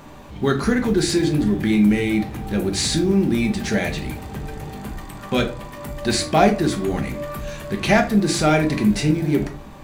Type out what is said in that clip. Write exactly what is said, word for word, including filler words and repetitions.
where critical decisions were being made that would soon lead to tragedy. But despite this warning, the captain decided to continue the